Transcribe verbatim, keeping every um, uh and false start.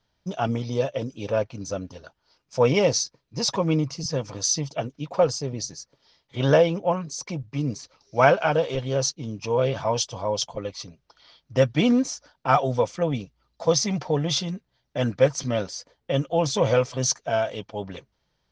Amelia and Iraq in Zamdela. For years, these communities have received unequal services, relying on skip bins, while other areas enjoy house-to-house collection. The bins are overflowing, causing pollution and bad smells, and also health risk are a problem.